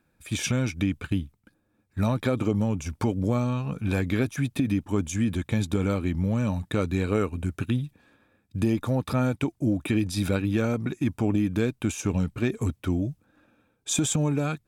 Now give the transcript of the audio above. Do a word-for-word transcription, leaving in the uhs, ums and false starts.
Fichage des prix. L'encadrement du pourboire, la gratuité des produits de quinze dollars et moins en cas d'erreur de prix, des contraintes au crédit variable et pour les dettes sur un prêt auto, ce sont là